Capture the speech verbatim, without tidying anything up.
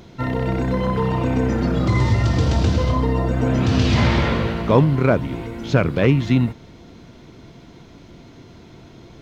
Com Ràdio, serveis in...